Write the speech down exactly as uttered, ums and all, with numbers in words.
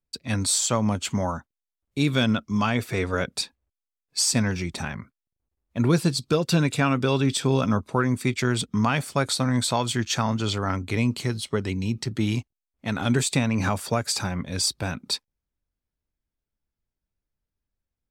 and so much more. Even my favorite, Synergy Time. And with its built-in accountability tool and reporting features, MyFlexLearning solves your challenges around getting kids where they need to be and understanding how flex time is spent.